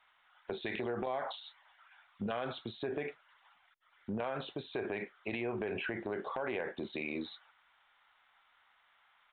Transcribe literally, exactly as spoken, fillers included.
vesicular blocks, non-specific, non-specific idioventricular cardiac disease,